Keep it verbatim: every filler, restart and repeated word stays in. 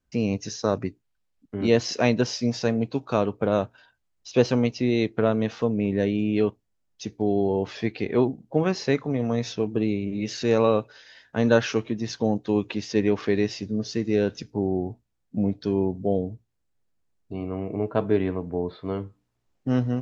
ciente, sabe? E Hum. é- ainda assim sai muito caro para, especialmente para minha família. E eu, tipo, eu fiquei, eu conversei com minha mãe sobre isso e ela ainda achou que o desconto que seria oferecido não seria, tipo, muito bom. Sim, não, não caberia no bolso, né?